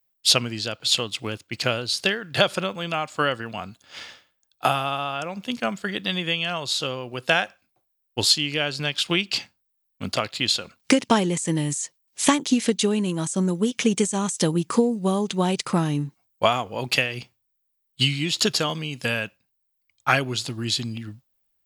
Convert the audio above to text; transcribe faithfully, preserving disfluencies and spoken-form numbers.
some of these episodes with, because they're definitely not for everyone. Uh, I don't think I'm forgetting anything else. So with that, we'll see you guys next week. We'll talk to you soon. Goodbye, listeners. Thank you for joining us on the weekly disaster we call worldwide crime. Wow, okay. You used to tell me that I was the reason you